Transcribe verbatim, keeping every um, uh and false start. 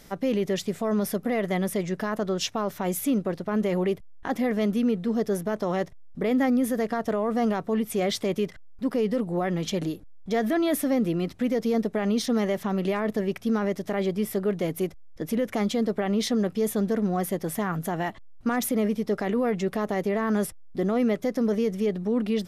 apelit është i formës së prerë dhe nëse gjykata do të shpallë fajsin për të pandehurit, atëherë vendimi duhet të zbatohet brenda njëzet e katër orëve nga policia e shtetit, duke i dërguar në qeli. Gjatë dhënies së vendimit, pritet të jenë të pranishëm edhe familjarë të viktimave të tragjedisë së Gërdecit, të cilët kanë qenë të pranishëm në pjesën ndërmuese të seancave. Marsin e vitit të kaluar, gjykata e Tiranës dënoi me tetëmbëdhjetë vjet burg